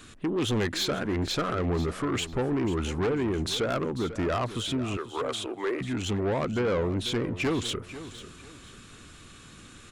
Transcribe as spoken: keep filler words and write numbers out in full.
It was an exciting time when the first pony was ready and saddled at the offices of Russell Majors and Waddell in Saint Joseph.